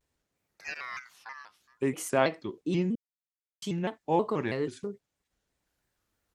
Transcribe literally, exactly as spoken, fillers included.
Exacto. Y en China o Corea del Sur.